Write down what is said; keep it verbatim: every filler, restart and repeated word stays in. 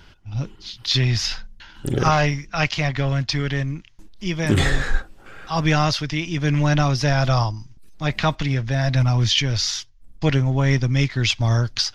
Jeez. Uh, yeah. I I can't go into it. And even, I'll be honest with you, even when I was at um my company event and I was just putting away the maker's marks,